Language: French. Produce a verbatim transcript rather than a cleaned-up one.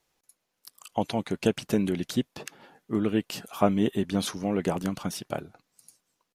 En tant que capitaine de l'équipe, Ulrich Ramé est bien souvent le gardien principal.